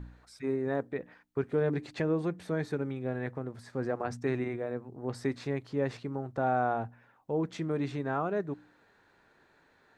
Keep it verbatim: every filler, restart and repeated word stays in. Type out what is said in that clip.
Você, né, pe- porque eu lembro que tinha duas opções, se eu não me engano, né, quando você fazia a Master League, né, você tinha que, acho que, montar ou o time original, né, do